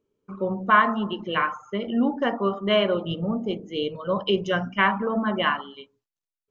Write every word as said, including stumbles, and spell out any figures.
Compagni di classe Luca Cordero di Montezemolo e Giancarlo Magalli.